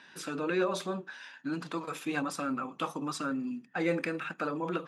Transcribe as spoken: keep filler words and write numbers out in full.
الصيدلية أصلًا إن أنت تقف فيها مثلًا أو تاخد مثلًا أيًا كان حتى لو مبلغ